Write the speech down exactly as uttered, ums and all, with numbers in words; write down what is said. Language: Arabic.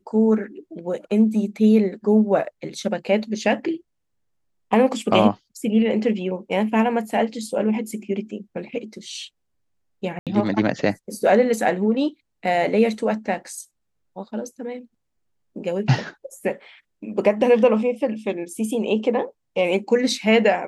كور وان ديتيل جوه الشبكات بشكل انا ما كنتش بجهز اه نفسي ليه للانترفيو. يعني أنا فعلا ما اتسالتش سؤال واحد سكيورتي، ما لحقتش. يعني دي هو م- دي مأساة. السؤال اللي ساله لي لاير اتنين اتاكس، هو خلاص تمام جاوبتك. بس بجد هنفضل واقفين في ال في السي سي ان اي كده، يعني كل شهاده